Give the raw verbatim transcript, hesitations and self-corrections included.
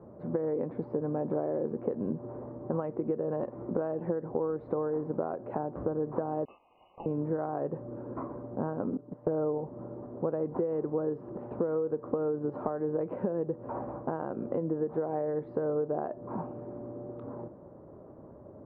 very interested in my dryer as a kitten and liked to get in it, but I had heard horror stories about cats that had died being dried. Um, so what I did was throw the clothes as hard as I could um, into the dryer so that